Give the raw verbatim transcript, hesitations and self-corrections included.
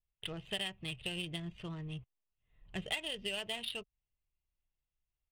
szeretnék röviden szólni. Az előző adások